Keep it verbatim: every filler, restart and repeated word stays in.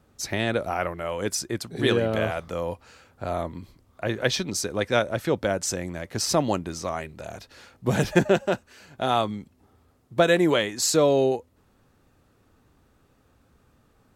his hand. I don't know. It's it's really yeah. bad though. Um, I, I shouldn't say like that. I feel bad saying that because someone designed that. But um, but anyway, so